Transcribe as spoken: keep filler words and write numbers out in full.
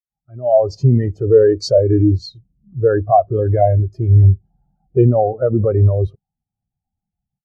I know all his teammates are very excited. He's a very popular guy in the team, and they know, everybody knows